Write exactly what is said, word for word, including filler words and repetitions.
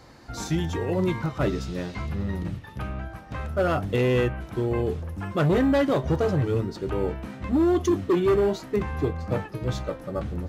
非常に高いですね。うん、ただ、えー、っと、まあ、年代とか個体差にもよるんですけど、もうちょっとイエローステッキを使ってほしかったなと思いま